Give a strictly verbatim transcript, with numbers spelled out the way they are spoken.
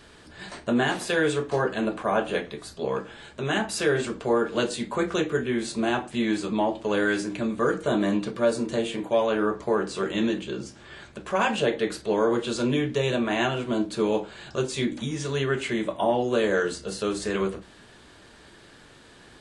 The Map Series Report and the Project Explorer. The Map Series Report lets you quickly produce map views of multiple areas and convert them into presentation quality reports or images. The Project Explorer, which is a new data management tool, lets you easily retrieve all layers associated with